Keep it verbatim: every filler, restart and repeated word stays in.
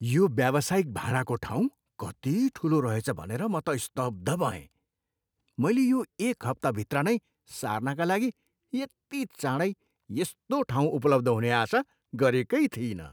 यो व्यावसायिक भाडाको ठाउँ कति ठुलो रहेछ भनेर म त स्तब्ध भएँ। मैले यो एक हप्ताभित्र नै सार्नका लागि यति चाँडै यस्तो ठाउँ उपलब्ध हुने आशा गरेकै थिइनँ।